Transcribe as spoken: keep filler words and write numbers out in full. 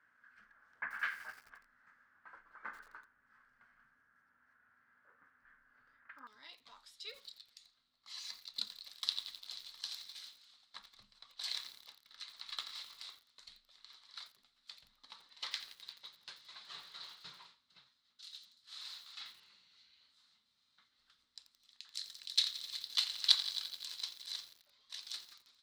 Alright, box two.